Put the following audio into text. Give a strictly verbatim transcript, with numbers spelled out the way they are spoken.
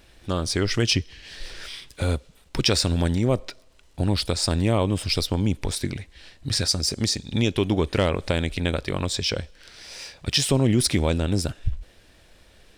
nadam se još veći, e, počeo sam umanjivati ono što sam ja, odnosno što smo mi postigli. Mislim, sam se, mislim, nije to dugo trajalo, taj neki negativan osjećaj. A čisto ono ljudski, valjda, ne znam.